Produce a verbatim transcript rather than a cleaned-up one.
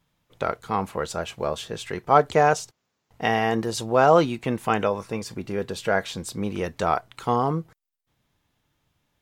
dot com forward slash Welsh History Podcast. And as well, you can find all the things that we do at distractions media dot com.